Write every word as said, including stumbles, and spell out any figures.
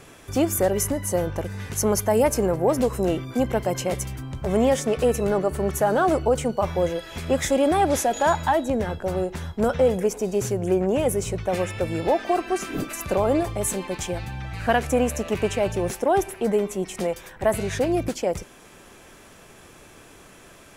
ТИВ-сервисный центр. Самостоятельно воздух в ней не прокачать. Внешне эти многофункционалы очень похожи. Их ширина и высота одинаковые, но Л двести десять длиннее за счет того, что в его корпус встроена эс эм пэ че. Характеристики печати устройств идентичны. Разрешение печати